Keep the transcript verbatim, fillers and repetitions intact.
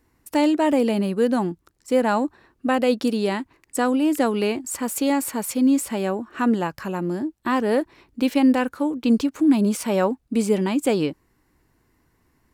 Style बादायलायनायबो दं, जेराव बादायगिरिया जावले जावले सासेआ सासेनि सायाव हामला खालामो आरो डिफेन्डारखौ दिन्थिफुंनायनि सायाव बिजिरनाय जायो।